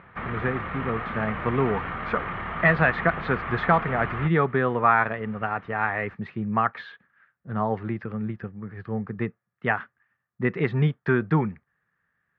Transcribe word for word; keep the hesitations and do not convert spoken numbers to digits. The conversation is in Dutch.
van de zeven kilo te zijn verloren. Zo. En zijn de schattingen uit de videobeelden waren inderdaad, ja, hij heeft misschien max een half liter, een liter gedronken. Dit, ja, dit is niet te doen.